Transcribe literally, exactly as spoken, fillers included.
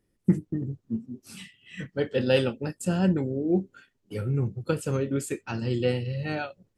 ไม่เป็นไรหรอกนะจ้าหนูเดี๋ยวหนูก็จะไม่รู้สึกอะไรแล้ว